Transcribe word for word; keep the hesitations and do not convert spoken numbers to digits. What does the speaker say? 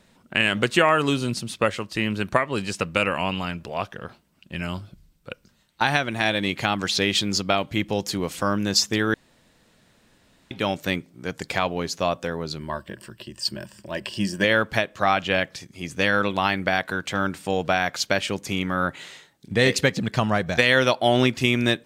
And but you are losing some special teams and probably just a better online blocker, you know. But I haven't had any conversations about people to affirm this theory. I don't think that the Cowboys thought there was a market for Keith Smith. Like, he's their pet project. He's their linebacker turned fullback, special teamer. They expect him to come right back. They're the only team that